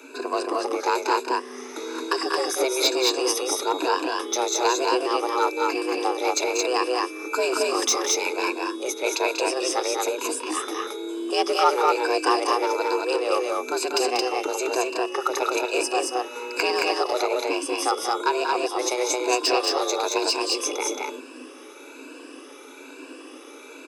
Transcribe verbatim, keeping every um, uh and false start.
Prvotný táta. Ako ste myšlení z skopla, čo človek navodno dobre čežia, koji hoće čega, ispričajte za lice mjesta. Jedino ono koje tada navodno video, posebno kompozitor, kako tvrdi izvor, krenuo je da udaje pesnicom, ali on je očećen da je čuo očito incident.